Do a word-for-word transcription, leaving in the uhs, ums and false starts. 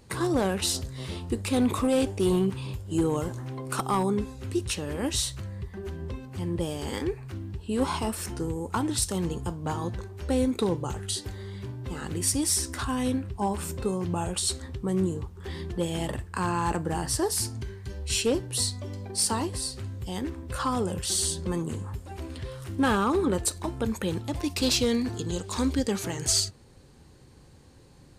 colors. You can creating your own pictures, and then you have to understanding about paint toolbars. Yeah, this is kind of toolbars menu. There are brushes, shapes, size, and colors menu. Now let's open Paint application in your computer, friends.